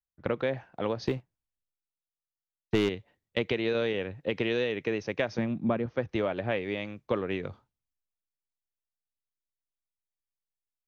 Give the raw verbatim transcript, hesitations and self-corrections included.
Creo que es algo así. Sí, he querido ir, he querido ir, que dice que hacen varios festivales ahí bien coloridos.